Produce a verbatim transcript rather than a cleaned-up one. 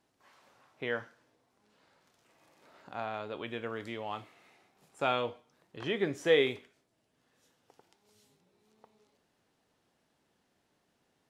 here uh, that we did a review on. So as you can see,